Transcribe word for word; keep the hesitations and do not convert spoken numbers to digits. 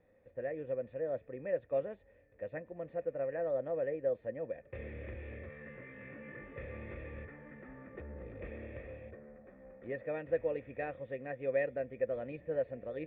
Estarà i us avançaré les primeres coses que s'han començat a treballar de la nova llei del senyor Wert. I és que abans de qualificar José Ignacio Wert d'anticatalanista, de centralista,